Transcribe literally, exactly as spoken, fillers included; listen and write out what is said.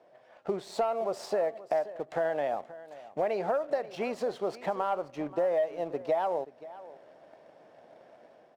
whose son was sick at Capernaum. When he heard that Jesus was come out of Judea into Galilee,